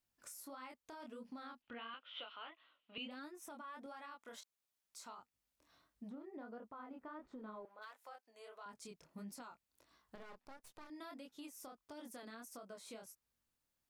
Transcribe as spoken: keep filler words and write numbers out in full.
स्वायत्त रूपमा प्राग शहर विधानसभाद्वारा प्रशासित छ, जुन नगरपालिका चुनाव मार्फत निर्वाचित हुन्छ र पचपन्न देखि सत्तर जना सदस्य